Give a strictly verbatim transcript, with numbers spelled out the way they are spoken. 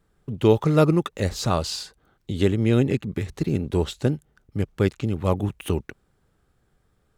دھوکہ لگنک احساس ییٚلہ میٲنۍ أکۍ بہترین دوستن مےٚ پٔتۍ کنۍ وگُو ژوٚٹ۔